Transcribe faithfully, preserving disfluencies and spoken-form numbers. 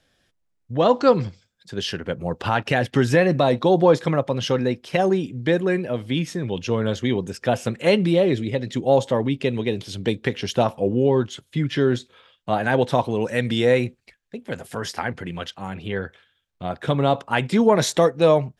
Welcome to the Should a Bet More podcast presented by Go Boys. Coming up on the show today, Kelly Bidlin of VSiN will join us. We will discuss some N B A as we head into All-Star Weekend. We'll get into some big picture stuff, awards, futures, uh, and I will talk a little N B A, I think for the first time pretty much on here. Uh, coming up, I do want to start, though,